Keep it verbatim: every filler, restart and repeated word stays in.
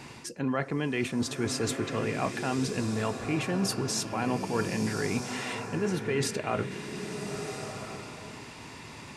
and recommendations to assist fertility outcomes in male patients with spinal cord injury. And this is based out of